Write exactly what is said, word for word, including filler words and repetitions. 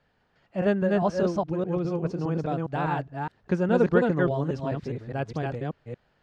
And then, and then also, what, what was, what's annoying about that, because another brick in the wall is my favorite. That's my favorite.